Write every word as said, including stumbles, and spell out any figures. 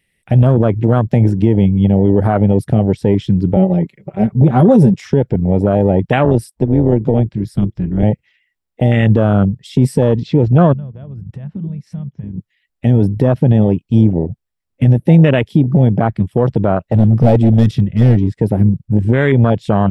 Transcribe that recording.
I know, like around Thanksgiving, you know, we were having those conversations about like I, we, I wasn't tripping, was I? Like that was that we were going through something, right? And um, she said, she goes, no, no, that was definitely something, and it was definitely evil. And the thing that I keep going back and forth about, and I'm glad you mentioned energies, because I'm very much on